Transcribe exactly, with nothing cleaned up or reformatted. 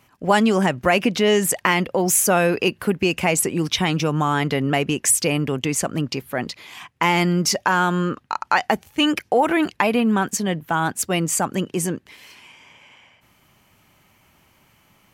One, you'll have breakages, and also it could be a case that you'll change your mind and maybe extend or do something different. And um, I, I think ordering eighteen months in advance when something isn't